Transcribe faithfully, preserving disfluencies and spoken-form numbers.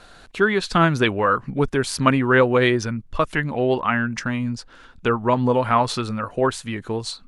Curious times they were, with their smutty railways and puffing old iron trains, their rum little houses and their horse vehicles,